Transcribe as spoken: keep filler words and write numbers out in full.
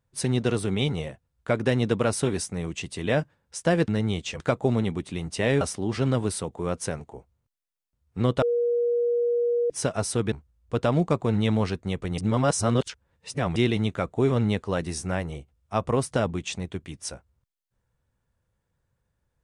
недоразумение, когда недобросовестные учителя ставят на нечем какому-нибудь лентяю заслуженно высокую оценку. Но так особенно, потому как он не может не понять мама саноч, в самом деле никакой он не кладезь знаний, а просто обычный тупица.